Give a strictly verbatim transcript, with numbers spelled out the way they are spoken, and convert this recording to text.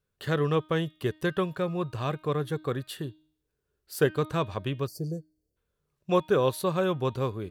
ଶିକ୍ଷା ଋଣ ପାଇଁ କେତେ ଟଙ୍କା ମୁଁ ଧାର କରଜ କରିଛି, ସେ କଥା ଭାବି ବସିଲେ ମୋତେ ଅସହାୟ ବୋଧ ହୁଏ।